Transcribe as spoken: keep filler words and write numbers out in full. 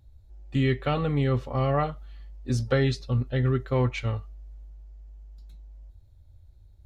The economy of Ara is based on agriculture.